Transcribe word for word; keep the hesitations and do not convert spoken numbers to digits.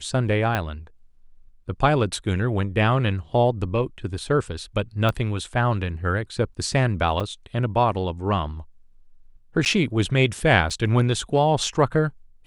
Sunday Island. The pilot schooner went down and hauled the boat to the surface, but nothing was found in her except the sand ballast and a bottle of rum. Her sheet was made fast, and when the squall struck her,